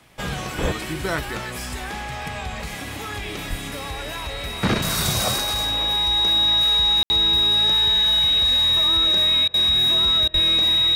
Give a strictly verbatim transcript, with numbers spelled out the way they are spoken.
Let's be bad guys.